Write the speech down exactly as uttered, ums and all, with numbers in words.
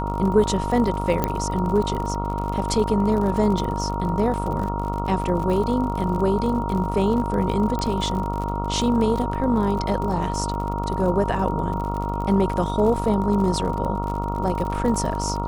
in which offended fairies and witches have taken their revenges, and therefore, after waiting and waiting in vain for an invitation, she made up her mind at last to go without one, and make the whole family miserable, like a princess